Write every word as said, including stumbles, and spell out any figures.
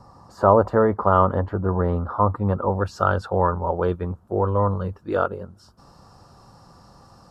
Solitary Clown entered the ring, honking an oversized horn while waving forlornly to the audience.